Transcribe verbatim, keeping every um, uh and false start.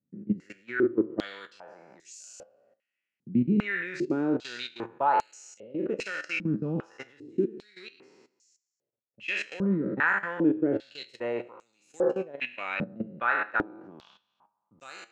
It's a year for prioritizing yourself. Begin your new smile journey with Bytes, and you can start seeing results in just two to three weeks. Just order your at-home impression kit today for only fourteen ninety-five at Byte dot com. Byte